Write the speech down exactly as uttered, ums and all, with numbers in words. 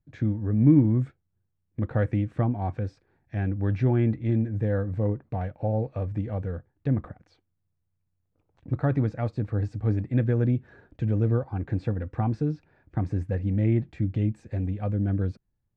to remove McCarthy from office and were joined in their vote by all of the other Democrats. McCarthy was ousted for his supposed inability to deliver on conservative promises, promises that he made to Gates and the other members